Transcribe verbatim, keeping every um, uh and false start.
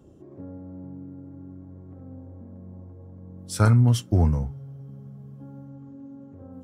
Salmos uno.